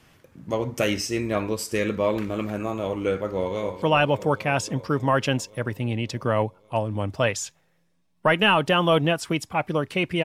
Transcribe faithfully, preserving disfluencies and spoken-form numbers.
bare deise inn I andre, stjele ballen mellom hendene og løpe av gårde. Reliable forecasts, improved margins, everything you need to grow all in one place. Right now, download NetSuite's popular K P